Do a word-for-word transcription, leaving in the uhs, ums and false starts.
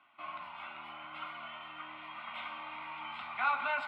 God bless.